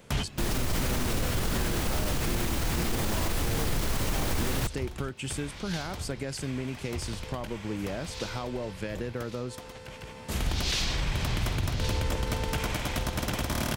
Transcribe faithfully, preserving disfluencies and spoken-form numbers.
this businessman uh, doing real estate purchases? Perhaps. I guess in many cases, probably yes. But how well vetted are those